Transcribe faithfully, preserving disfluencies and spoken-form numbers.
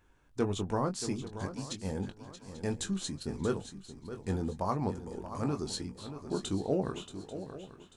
There was a broad seat at each end and two seats in the middle, and in the bottom of the boat, under the seats, were two oars.